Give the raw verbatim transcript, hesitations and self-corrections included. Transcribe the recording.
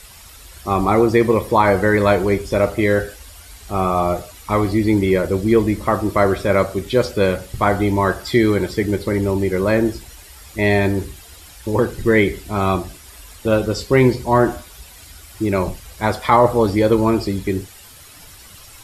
Um, I was able to fly a very lightweight setup here. Uh, I was using the uh, the Wieldy carbon fiber setup with just the five D Mark two and a Sigma twenty millimeter lens, and it worked great. Um, the the springs aren't, you know, as powerful as the other ones, so you can